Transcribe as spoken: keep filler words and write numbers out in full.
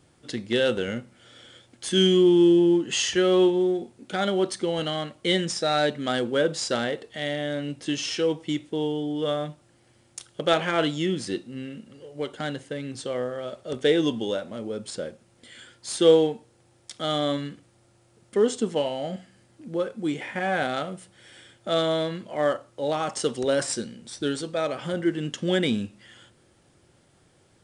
together to show kind of what's going on inside my website and to show people uh, about how to use it and what kind of things are uh, available at my website. So um, first of all, what we have um, are lots of lessons. There's about one hundred twenty